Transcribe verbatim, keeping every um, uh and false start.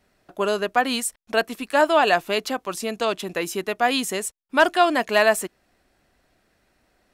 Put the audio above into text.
El Acuerdo de París, ratificado a la fecha por ciento ochenta y siete países, marca una clara señal